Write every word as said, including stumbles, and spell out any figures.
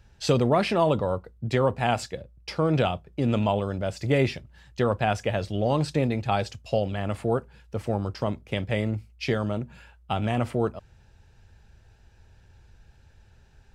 So the Russian oligarch Deripaska turned up in the Mueller investigation. Deripaska has long-standing ties to Paul Manafort, the former Trump campaign chairman. Uh, Manafort